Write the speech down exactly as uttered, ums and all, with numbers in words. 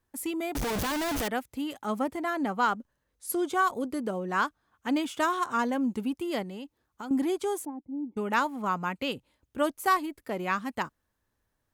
કાસિમે પોતાના તરફથી અવધના નવાબ શુજા ઉદ દૌલા અને શાહ આલમ દ્વિતીયને અંગ્રેજો સાથે જોડાવવા માટે પ્રોત્સાહિત કર્યા હતા.